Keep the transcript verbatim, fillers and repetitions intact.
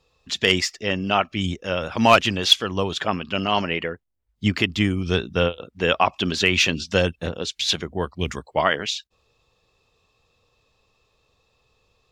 based and not be uh, homogeneous for lowest common denominator, you could do the the, the optimizations that a specific workload requires.